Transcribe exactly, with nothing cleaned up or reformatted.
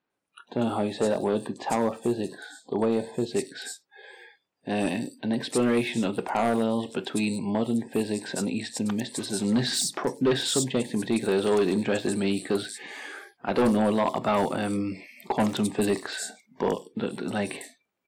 I don't know how you say that word, the Tower of Physics, the Way of Physics, uh, an exploration of the parallels between modern physics and Eastern mysticism. This this subject in particular has always interested me because I don't know a lot about um, quantum physics, but the, the, like